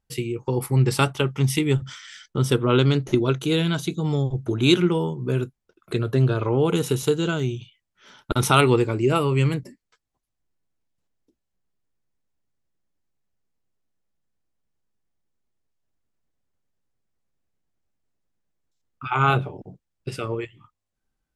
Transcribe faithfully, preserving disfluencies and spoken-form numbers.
si el juego fue un desastre al principio. Entonces probablemente igual quieren así como pulirlo, ver que no tenga errores, etcétera, y lanzar algo de calidad, obviamente. Ah, no, eso es obvio.